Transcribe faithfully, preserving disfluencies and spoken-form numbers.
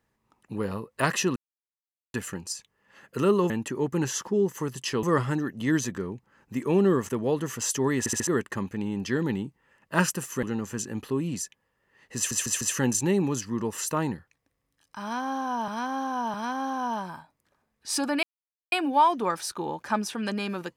Well, actually, difference. A little over to open a school for the children. Over a hundred years ago, the owner of the Waldorf Astoria cigarette company in Germany asked a friend of his employees. His, his, his friend's name was Rudolf Steiner. Ah, ah, ah. So the name Waldorf School comes from the name of the